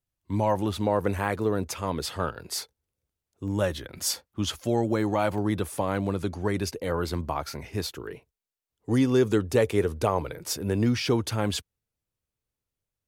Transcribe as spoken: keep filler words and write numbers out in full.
Marvelous Marvin Hagler and Thomas Hearns. Legends, whose four-way rivalry defined one of the greatest eras in boxing history. Relive their decade of dominance in the new Showtime